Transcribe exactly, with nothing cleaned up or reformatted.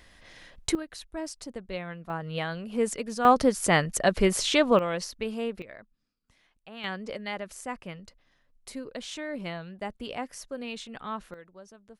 to express to the Baron von Jung his exalted sense of his chivalrous behavior, and, in that of Second, to assure him that the explanation offered was of the